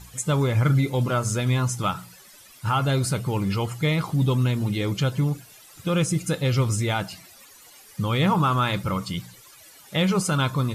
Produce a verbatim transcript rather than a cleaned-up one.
Predstavuje hrdý obraz zemianstva. Hádajú sa kvôli Žofke, chudobnému dievčaťu, ktoré si chce Ežo vziať. No jeho mama je proti. Ežo sa nakoniec